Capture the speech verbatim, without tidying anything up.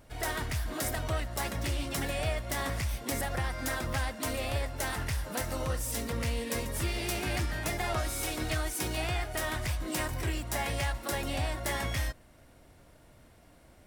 Мы с тобой покинем лето, без обратного билета. В эту осень мы летим. Это осень, осень, это неоткрытая планета.